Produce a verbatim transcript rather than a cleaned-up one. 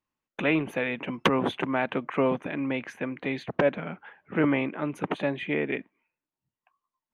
Claims that it improves tomato growth and makes them taste better remain unsubstantiated.